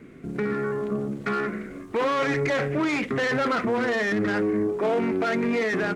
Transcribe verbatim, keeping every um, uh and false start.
Porque fuiste la más buena compañera